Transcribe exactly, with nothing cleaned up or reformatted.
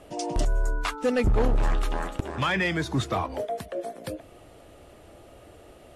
Then I go. My name is Gustavo.